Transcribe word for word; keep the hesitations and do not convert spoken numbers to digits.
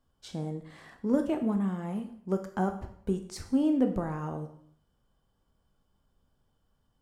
chin. Look at one eye. Look up between the brow.